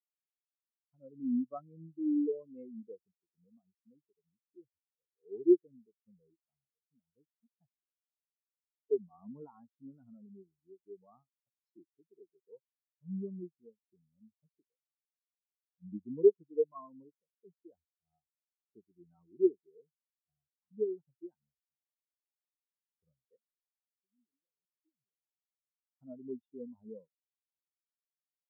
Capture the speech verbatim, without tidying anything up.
하나님이 이방인들로 내 입에서 복음의 말씀을 들으면 오래전부터 너희 가운데서 나를 택하시고 또 마음을 아시는 하나님의 우리에게와 같이 그들에게도 성령을 주었으면 하시고 믿음으로 그들의 마음을 깨끗이 하사 그들이나 우리에게 차별하지 않으시고 그런데 하나님을 시험하여